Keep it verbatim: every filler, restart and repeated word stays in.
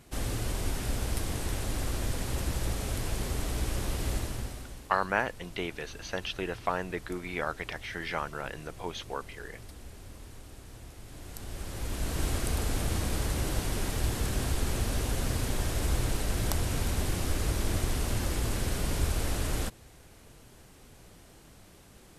Armat and Davis essentially defined the Googie architecture genre in the post-war period.